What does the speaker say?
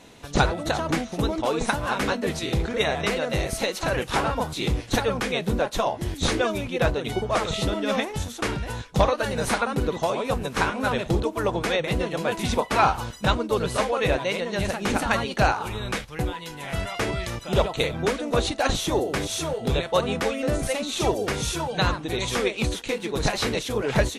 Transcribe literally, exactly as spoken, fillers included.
자동차 부품은 더 이상 안 만들지. 그래야 내년에 새 차를 팔아먹지. 촬영 중에 눈 다쳐 실명위기라더니 곧바로 신혼여행? 걸어다니는 사람들도 거의 없는 강남의 보도블록은 왜 매년 연말 뒤집어까? 남은 돈을 써버려야 내년 연상 이상하니까. 이렇게 모든 것이 다 쇼, 눈에 뻔히 보이는 생쇼. 남들의 쇼에 익숙해지고 자신의 쇼를 할 수